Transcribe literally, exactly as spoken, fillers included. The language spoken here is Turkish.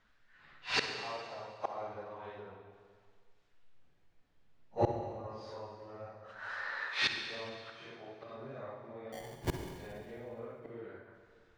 Ondan sonra şu an Türkçe kodlama aklıma geldi. Yani genel olarak böyle.